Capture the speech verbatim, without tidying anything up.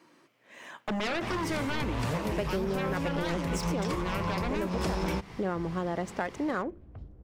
Pequeño, una pequeña descripción de lo que trata. Le vamos a dar a Start Now.